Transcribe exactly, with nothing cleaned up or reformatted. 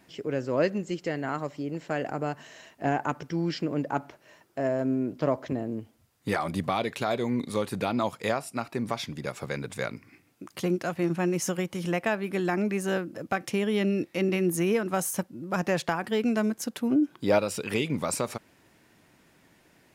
oder sollten sich danach auf jeden Fall aber äh, abduschen und abtrocknen. Ja, und die Badekleidung sollte dann auch erst nach dem Waschen wieder verwendet werden. Klingt auf jeden Fall nicht so richtig lecker. Wie gelangen diese Bakterien in den See und was hat der Starkregen damit zu tun? Ja, das Regenwasser